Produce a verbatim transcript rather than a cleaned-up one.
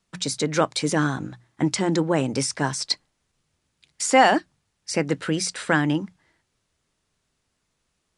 Rochester dropped his arm and turned away in disgust. "Sir," said the priest, frowning,